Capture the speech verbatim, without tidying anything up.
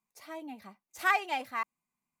ใช่ไงคะ ใช่ไงคะ